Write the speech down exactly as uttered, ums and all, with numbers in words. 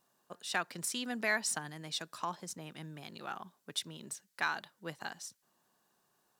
shall conceive and bear a son, and they shall call his name Emmanuel, which means God with us.